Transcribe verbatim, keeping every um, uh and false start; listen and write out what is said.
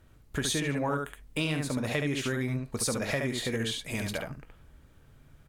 precision work and some of the heaviest rigging with some of the heaviest hitters, hands down.